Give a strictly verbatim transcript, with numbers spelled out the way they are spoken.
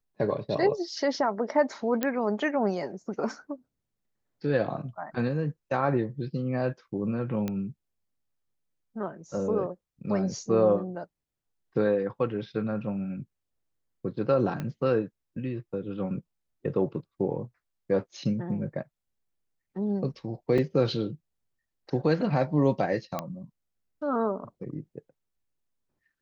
太搞笑了。真是想不开涂这种这种颜色。对啊，感觉在家里不是应该涂那种暖色、呃、暖色的，对，或者是那种，我觉得蓝色、绿色这种也都不错，比较清新的感觉。嗯，嗯涂灰色是，涂灰色还不如白墙呢。嗯，可以的。